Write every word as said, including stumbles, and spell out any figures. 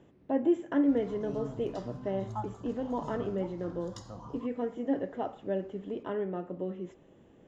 But this unimaginable state of affairs is even more unimaginable if you consider the club's relatively unremarkable history.